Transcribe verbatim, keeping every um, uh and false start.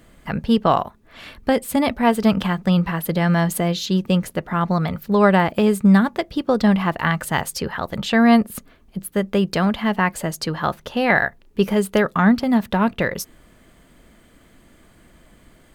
some people. But Senate President Kathleen Passidomo says she thinks the problem in Florida is not that people don't have access to health insurance, it's that they don't have access to health care because there aren't enough doctors.